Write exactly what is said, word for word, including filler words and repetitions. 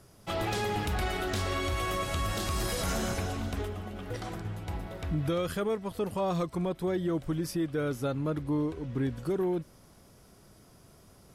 د خیبر پختونخوا حکومت وايي یو پولیس د ځانمرګو بریدګرو